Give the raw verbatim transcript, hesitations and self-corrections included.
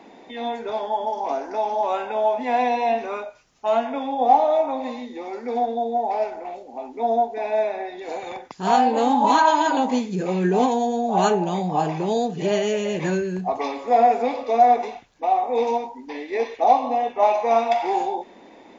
Violon, allons, allons, vienne, allons, allons, violon, allons, allons, veille. Allons, allons, violon, allons, allons, vienne. A besoin de ta vie, Maro, tu n'ayez pas mes bagages.